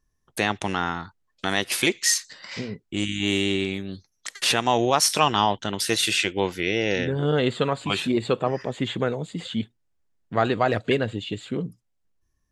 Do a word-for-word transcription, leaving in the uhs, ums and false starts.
tempo na, na Netflix Hum. e chama O Astronauta. Não sei se você chegou a ver. Não, esse eu não Hoje. assisti. Esse eu tava pra assistir, mas não assisti. Vale, vale a pena assistir esse filme?